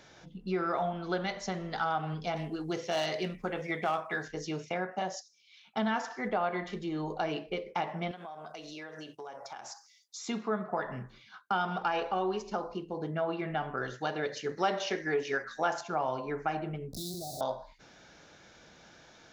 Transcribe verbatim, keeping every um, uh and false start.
your own limits and um, and with the input of your doctor, physiotherapist, and ask your daughter to do a, at minimum a yearly blood test. Super important. Um, I always tell people to know your numbers, whether it's your blood sugars, your cholesterol, your vitamin D level.